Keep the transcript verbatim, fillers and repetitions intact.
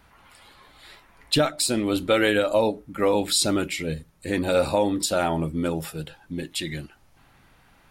Jackson was buried at Oak Grove Cemetery in her hometown of Milford, Michigan.